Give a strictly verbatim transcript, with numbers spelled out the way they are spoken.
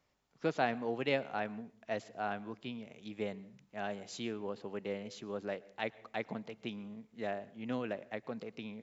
because I'm over there. I'm as I'm working at event. Uh, she was over there. And she was like eye eye contacting. Yeah, you know, like eye contacting